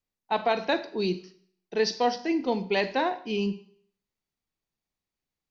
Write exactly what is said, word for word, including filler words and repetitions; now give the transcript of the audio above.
Apartat huit. Resposta incompleta i